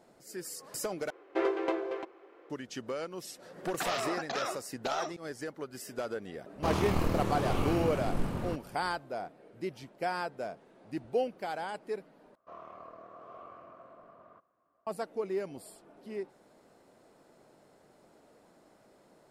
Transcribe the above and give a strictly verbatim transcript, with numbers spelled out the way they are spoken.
Esses são graves curitibanos por fazerem dessa cidade um exemplo de cidadania. Uma gente trabalhadora, honrada, dedicada, de bom caráter. Nós acolhemos que